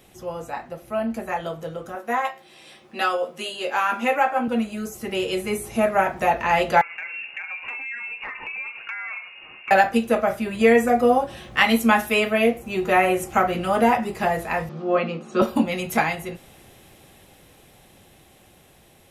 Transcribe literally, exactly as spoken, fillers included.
So what was that? The front, because I love the look of that. Now the um, head wrap I'm going to use today is this head wrap that I got that I picked up a few years ago, and it's my favorite. You guys probably know that because I've worn it so many times. In